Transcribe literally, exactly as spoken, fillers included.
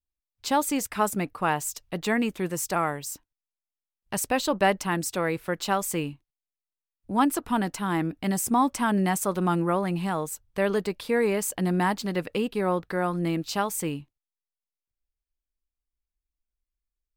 Chelsea's Cosmic Quest, A Journey Through the Stars. A special bedtime story for Chelsea. Once upon a time, in a small town nestled among rolling hills, there lived a curious and imaginative eight-year-old girl named Chelsea.